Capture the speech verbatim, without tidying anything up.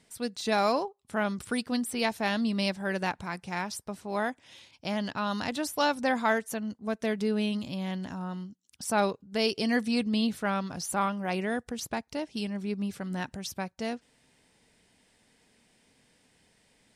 with Joe from Frequency F M. You may have heard of that podcast before. And um, I just love their hearts and what they're doing. And um, so they interviewed me from a songwriter perspective. He interviewed me from that perspective.